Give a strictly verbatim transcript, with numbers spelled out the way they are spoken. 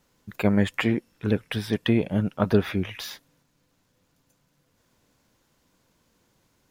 in chemistry, electricity, and other fields.